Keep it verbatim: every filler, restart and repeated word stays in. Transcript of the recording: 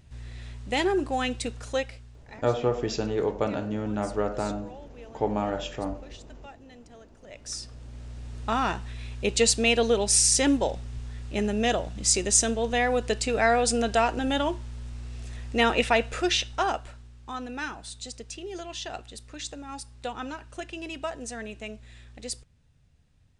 Then I'm going to click. Ellsworth recently opened a new Navratan Korma restaurant. Push the button until it clicks. Ah, it just made a little symbol in the middle. You see the symbol there with the two arrows and the dot in the middle? Now if I push up on the mouse, just a teeny little shove, just push the mouse, don't, I'm not clicking any buttons or anything, I just